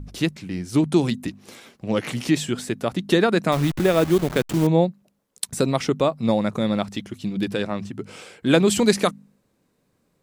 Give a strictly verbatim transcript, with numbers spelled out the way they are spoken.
inquiète les autorités. On va cliquer sur cet article qui a l'air d'être un replay radio, donc à tout moment, ça ne marche pas. Non, on a quand même un article qui nous détaillera un petit peu. La notion d'escargot